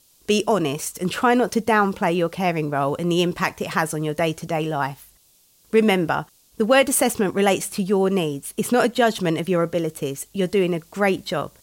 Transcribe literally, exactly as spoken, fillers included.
Be honest and try not to downplay your caring role and the impact it has on your day-to-day life. Remember, the word assessment relates to your needs. It's not a judgment of your abilities. You're doing a great job.